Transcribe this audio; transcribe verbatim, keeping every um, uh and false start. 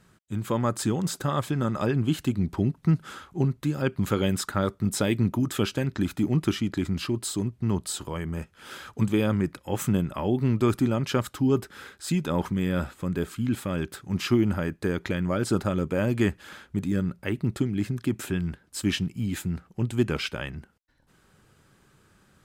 Informationstafeln an allen wichtigen Punkten und die Alpenvereinskarten zeigen gut verständlich die unterschiedlichen Schutz- und Nutzräume. Und wer mit offenen Augen durch die Landschaft tourt, sieht auch mehr von der Vielfalt und Schönheit der Kleinwalsertaler Berge mit ihren eigentümlichen Gipfeln zwischen Ifen und Widderstein.